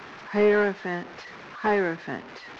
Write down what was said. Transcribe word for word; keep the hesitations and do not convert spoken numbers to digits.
Hierophant, Hierophant.